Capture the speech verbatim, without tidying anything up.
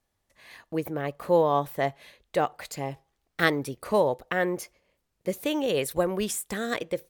with my co-author, Doctor Andy Cope. And the thing is, when we started the